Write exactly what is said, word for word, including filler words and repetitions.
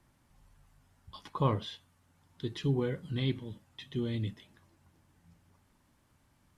Of course, the two were unable to do anything.